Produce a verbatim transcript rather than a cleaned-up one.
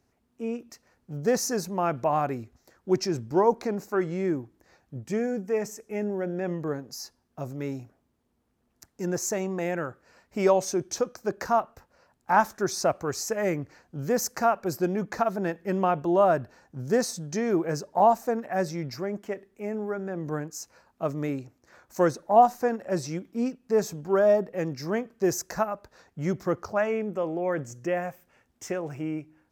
Eat, this is my body, which is broken for you. Do this in remembrance of me. In the same manner, he also took the cup after supper, saying, this cup is the new covenant in my blood. This do as often as you drink it in remembrance of me. For as often as you eat this bread and drink this cup, you proclaim the Lord's death till he